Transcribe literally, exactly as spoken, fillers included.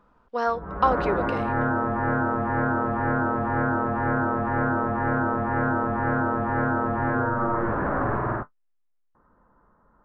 Well, argue again.